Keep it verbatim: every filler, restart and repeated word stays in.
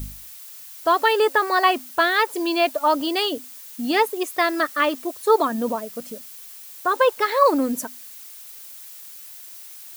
तपाईँले त मलाई पाँच मिनेट अघि नै यस स्थानमा आइपुग्छु भन्नुभएको थियो। तपाईँ कहाँ हुनुहुन्छ?